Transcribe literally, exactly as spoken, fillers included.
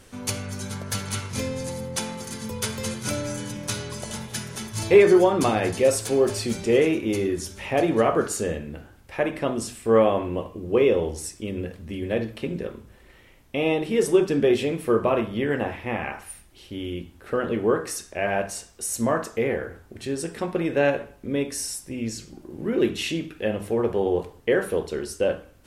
Hey everyone, my guest for today is Patty Robertson. Patty comes from Wales in the United Kingdom, and he has lived in Beijing for about a year and a half. He currently works at Smart Air, which is a company that makes these really cheap and affordable air filters that